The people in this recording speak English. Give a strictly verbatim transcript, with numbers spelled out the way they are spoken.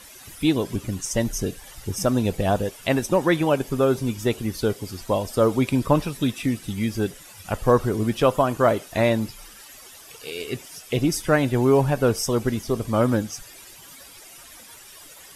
feel it, we can sense it. There's something about it, and it's not regulated for those in executive circles as well. So we can consciously choose to use it appropriately, which I find great. And it's it is strange, and we all have those celebrity sort of moments